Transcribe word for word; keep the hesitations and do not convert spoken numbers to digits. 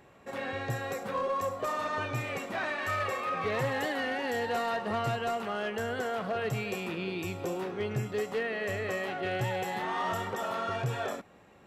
Jai Radha Raman Hari Govind Jai Jai.